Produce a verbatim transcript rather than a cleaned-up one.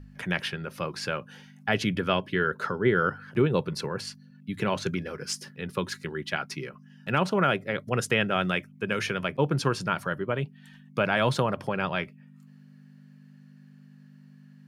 connection to folks. So as you develop your career doing open source, you can also be noticed and folks can reach out to you. And I also want to like, I want to stand on like the notion of like open source is not for everybody, but I also want to point out like